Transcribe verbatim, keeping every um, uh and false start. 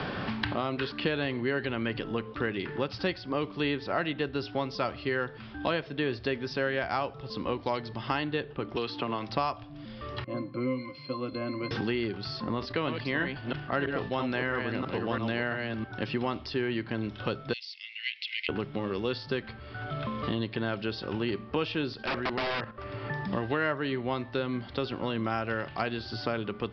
I'm just kidding. We are going to make it look pretty. Let's take some oak leaves. I already did this once out here. All you have to do is dig this area out, put some oak logs behind it, put glowstone on top, and boom, fill it in with leaves. And let's go in here. I already put one there. We're going to put one there. And if you want to, you can put this under it to make it look more realistic. And you can have just bushes everywhere or wherever you want them. Doesn't really matter. I just decided to put